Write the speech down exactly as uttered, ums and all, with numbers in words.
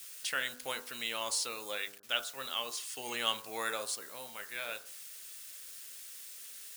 turning point for me also. Like, that's when I was fully on board. I was like, oh my God.